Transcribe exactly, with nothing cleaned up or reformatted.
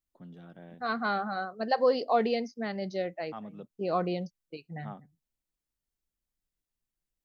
कौन जा रहा है। हाँ हाँ हाँ, मतलब वही ऑडियंस मैनेजर टाइप हाँ है मतलब, कि ऑडियंस देखना हाँ है।